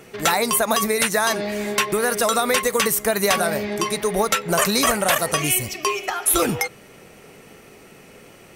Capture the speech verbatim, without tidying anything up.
Line समझ मेरी जान, दो हज़ार चौदह में तेरे को डिस कर दिया था मैं, क्योंकि तू बहुत नकली बन रहा था तभी से। सुन